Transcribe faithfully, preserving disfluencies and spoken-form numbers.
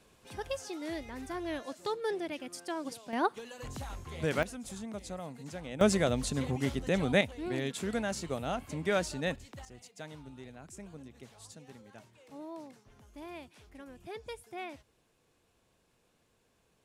혁이 씨는 난장을 어떤 분들에게 추천하고 싶어요? 네, 말씀 주신 것처럼 굉장히 에너지가 넘치는 곡이기 때문에 음. 매일 출근하시거나 등교하시는 이제 직장인분들이나 학생분들께 추천드립니다. 오, 네, 그러면 템페스트